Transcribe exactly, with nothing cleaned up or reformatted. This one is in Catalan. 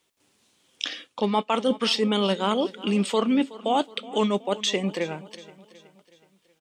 Com a part del procediment legal, l'informe pot o no pot ser entregat.